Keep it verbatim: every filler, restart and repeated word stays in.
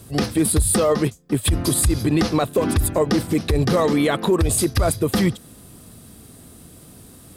Me feel so sorry. If you could see beneath my thoughts, it's horrific and gory. I couldn't see past the future.